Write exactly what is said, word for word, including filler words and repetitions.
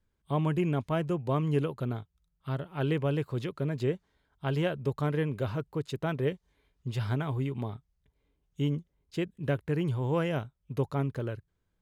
ᱟᱢ ᱟᱹᱰᱤ ᱱᱟᱯᱟᱭ ᱫᱚ ᱵᱟᱢ ᱧᱮᱞᱚᱜ ᱠᱟᱱᱟ ᱟᱨ ᱟᱞᱮ ᱵᱟᱞᱮ ᱠᱷᱚᱡᱚᱜ ᱠᱟᱱᱟ ᱡᱮ ᱟᱞᱮᱭᱟᱜ ᱫᱳᱠᱟᱱ ᱨᱮᱱ ᱜᱟᱦᱟᱠ ᱠᱚ ᱪᱮᱛᱟᱱ ᱨᱮ ᱡᱟᱦᱟᱱᱟᱜ ᱦᱩᱭᱩᱜ ᱢᱟ ᱾ ᱤᱧ ᱪᱮᱫ ᱰᱟᱠᱛᱚᱨᱤᱧ ᱦᱚᱦᱚ ᱟᱭᱟ ? (ᱫᱳᱠᱟᱱ ᱠᱞᱟᱨᱠ)